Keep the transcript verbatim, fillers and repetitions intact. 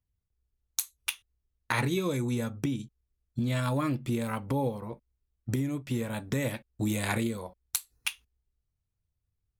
aryo i wi abic nyawang pyeraboro bino pyera adek wiye aryo.